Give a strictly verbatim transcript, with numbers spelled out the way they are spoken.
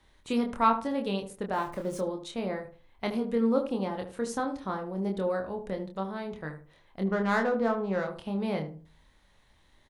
She had propped it against the back of his old chair, and had been looking at it for some time when the door opened behind her, and Bernardo del Nero came in.